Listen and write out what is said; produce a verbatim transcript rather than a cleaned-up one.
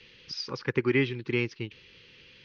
as categorias de nutrientes que a gente